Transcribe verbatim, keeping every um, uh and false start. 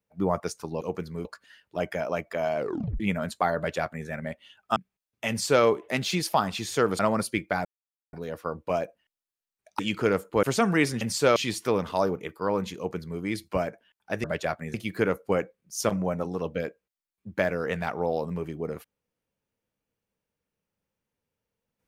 we want this to look opens Mook like uh, like uh, you know, inspired by Japanese anime. Um, and so and she's fine. She's service. I don't want to speak badly of her, but you could have put for some reason. And so she's still in Hollywood It Girl and she opens movies, but I think by Japanese, I think you could have put someone a little bit better in that role, and the movie would have.